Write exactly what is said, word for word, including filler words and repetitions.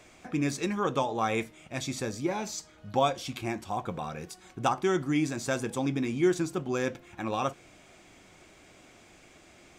happiness in her adult life, and she says yes, but she can't talk about it. The doctor agrees and says that it's only been a year since the blip, and a lot of